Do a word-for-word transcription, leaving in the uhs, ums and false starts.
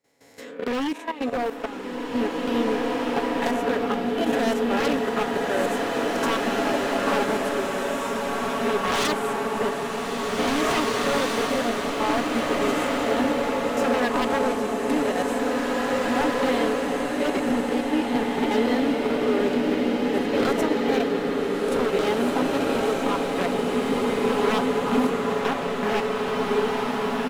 When you try and go from, you know, being a expert on Pinterest, writing for officers, talking about how to do math, but when you say really figure like the all people in system, so there are a couple ways to do this. One is make it completely independent, or you can, if you let someone pay to abandon something, you will talk right. You will not use that.